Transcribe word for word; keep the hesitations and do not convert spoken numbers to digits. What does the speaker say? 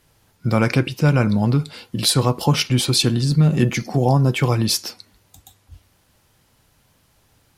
Dans la capitale allemande, il se rapproche du socialisme et du courant naturaliste.